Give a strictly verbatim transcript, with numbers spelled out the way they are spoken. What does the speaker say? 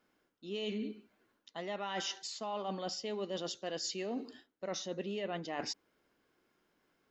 I ell, allà baix sol amb la seua desesperació, però sabria venjar-se.